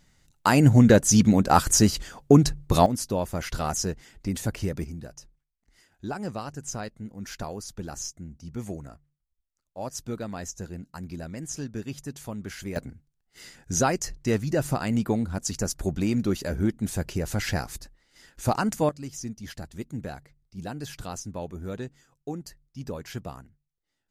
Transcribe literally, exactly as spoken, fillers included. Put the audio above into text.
hundertsiebenundachtzig und Braunsdorfer Straße den Verkehr behindert. Lange Wartezeiten und Staus belasten die Bewohner. Ortsbürgermeisterin Angela Menzel berichtet von Beschwerden. Seit der Wiedervereinigung hat sich das Problem durch erhöhten Verkehr verschärft. Verantwortlich sind die Stadt Wittenberg, die Landesstraßenbaubehörde und die Deutsche Bahn.